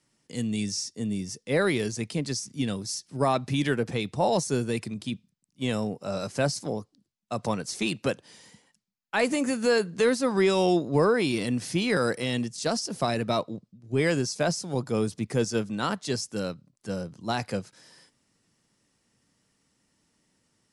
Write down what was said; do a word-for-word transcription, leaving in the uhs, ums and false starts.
in these in these areas. They can't just, you know, rob Peter to pay Paul so that they can keep, you know, a festival up on its feet. But I think that the there's a real worry and fear, and it's justified about where this festival goes because of not just the the lack of